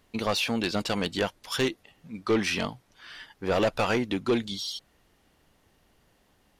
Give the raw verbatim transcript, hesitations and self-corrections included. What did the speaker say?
migration des intermédiaires pré-golgiens vers l'appareil de Golgi.